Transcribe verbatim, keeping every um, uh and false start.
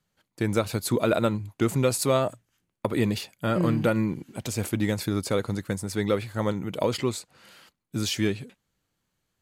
denen sagt er zu, alle anderen dürfen das zwar, aber ihr nicht. Äh? Mhm. Und dann hat das ja für die ganz viele soziale Konsequenzen. Deswegen glaube ich, kann man mit Ausschluss, ist es schwierig.